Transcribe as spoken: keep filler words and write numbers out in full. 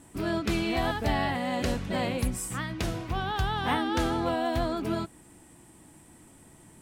will be a better place, and the world, and the world will